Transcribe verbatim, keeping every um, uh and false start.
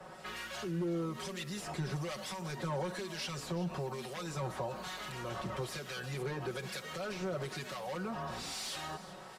Le premier disque que je veux apprendre est un recueil de chansons pour le droit des enfants. Donc, il possède un livret de vingt-quatre pages avec les paroles.